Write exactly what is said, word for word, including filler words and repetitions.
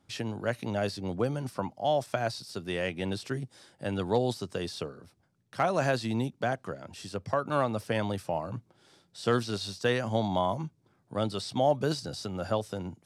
recognizing women from all facets of the ag industry and the roles that they serve. Kyla has a unique background. She's a partner on the family farm, serves as a stay-at-home mom, runs a small business in the health and